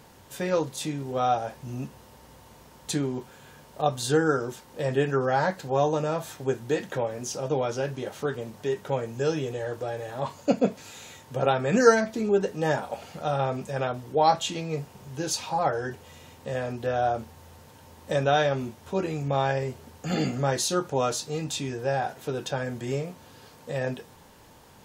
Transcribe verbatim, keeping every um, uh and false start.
failed to uh, to observe and interact well enough with Bitcoins. Otherwise, I'd be a friggin' Bitcoin millionaire by now. But I'm interacting with it now, um, and I'm watching this hard, and uh, and I am putting my my surplus into that for the time being, and